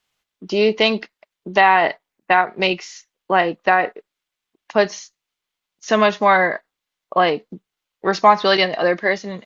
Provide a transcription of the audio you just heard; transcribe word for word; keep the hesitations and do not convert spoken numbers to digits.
Do you think that that makes like that puts so much more like responsibility on the other person